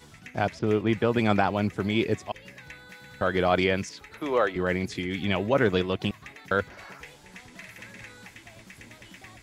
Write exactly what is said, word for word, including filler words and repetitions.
Absolutely. Building on that one, for me, it's target audience. Who are you writing to? You know, what are they looking for?